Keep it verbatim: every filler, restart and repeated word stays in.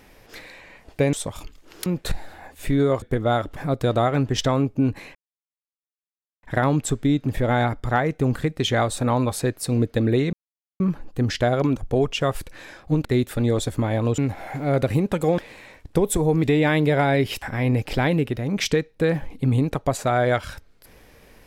Den und für Bewerb hat er darin bestanden, Raum zu bieten für eine breite und kritische Auseinandersetzung mit dem Leben, dem Sterben, der Botschaft und der von Josef Meyer-Nussbaum. Äh, der Hintergrund: Dazu haben wir die Idee eingereicht, eine kleine Gedenkstätte im Hinterpassage